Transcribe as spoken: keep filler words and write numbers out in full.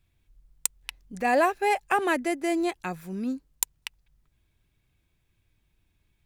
Da la ƒe amadede nye avumi.